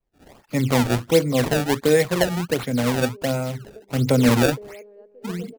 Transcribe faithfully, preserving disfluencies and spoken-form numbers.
Entonces, pues no sé, yo te dejo la invitación abierta, Antonella.